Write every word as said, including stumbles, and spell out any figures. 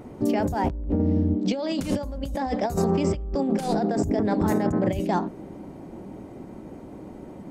capai. Jolie juga meminta hak asuh fisik tunggal atas keenam anak mereka.